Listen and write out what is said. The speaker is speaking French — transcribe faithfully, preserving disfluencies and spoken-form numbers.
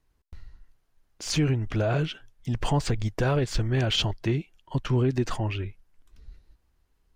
Sur une plage, il prend sa guitare et se met à chanter, entouré d'étrangers.